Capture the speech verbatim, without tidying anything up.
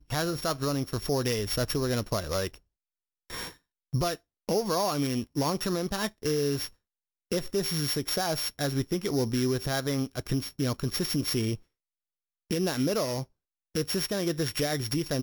hasn't stopped running for four days. That's who we're going to play. Like, but overall, I mean, long-term impact is, if this is a success, as we think it will be, with having a cons you know consistency in that middle, it's just going to get this Jags defense